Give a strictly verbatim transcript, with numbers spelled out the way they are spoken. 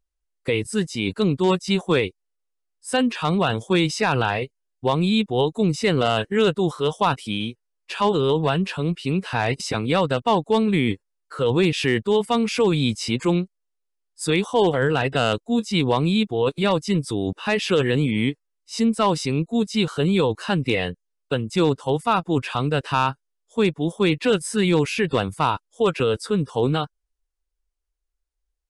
给自己更多机会。三场晚会下来，王一博贡献了热度和话题，超额完成平台想要的曝光率，可谓是多方受益其中。随后而来的估计王一博要进组拍摄人鱼，新造型估计很有看点。本就头发不长的他，会不会这次又是短发或者寸头呢？